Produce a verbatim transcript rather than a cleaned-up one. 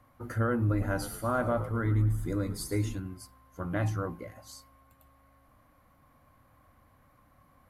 It currently has five operating filling stations for natural gas.